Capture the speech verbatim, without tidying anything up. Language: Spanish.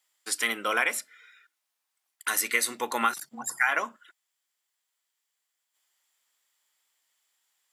estén en dólares. Así que es un poco más, más caro.